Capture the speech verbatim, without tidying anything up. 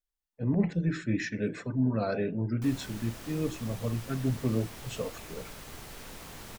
È molto difficile formulare un giudizio obiettivo sulla qualità di un prodotto software.